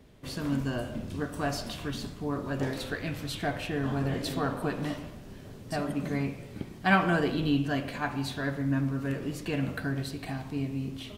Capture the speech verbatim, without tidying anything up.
Some of the requests for support, whether it's for infrastructure, whether it's for equipment, that would be great. I don't know that you need like copies for every member, but at least get them a courtesy copy of each.